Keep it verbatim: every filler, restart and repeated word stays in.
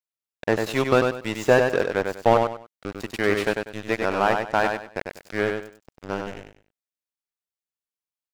As humans, we sense and respond to situations using a lifetime experience learning.